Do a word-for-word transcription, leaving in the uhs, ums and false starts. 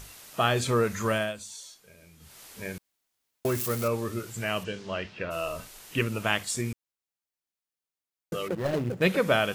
buys her a dress, and and boyfriend over who's now been like uh, given the vaccine. So yeah, you think about it.